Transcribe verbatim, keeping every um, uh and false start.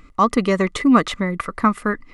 Altogether too much married for comfort,